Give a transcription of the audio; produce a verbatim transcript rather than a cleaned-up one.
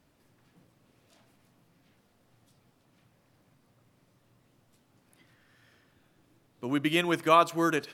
But we begin with God's word at